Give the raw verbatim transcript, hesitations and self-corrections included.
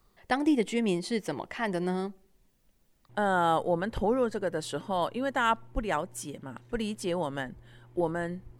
当地的居民是怎么看的呢？呃，我们投入这个的时候，因为大家不了解嘛，不理解我们，我们